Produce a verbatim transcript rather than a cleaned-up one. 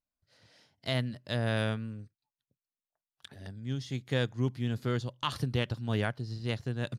En um, uh, Music Group Universal achtendertig miljard. Dus het is echt een, een